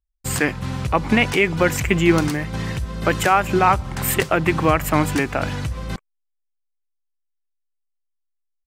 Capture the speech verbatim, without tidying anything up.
से अपने एक वर्ष के जीवन में पचास लाख से अधिक बार सांस लेता है।